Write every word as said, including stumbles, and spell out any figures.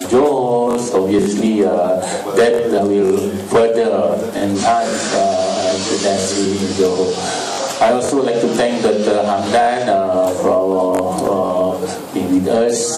Jaws, obviously, uh, that uh, will further enhance uh, internationally. So I also like to thank Doctor Hamdan uh, for uh, being with us.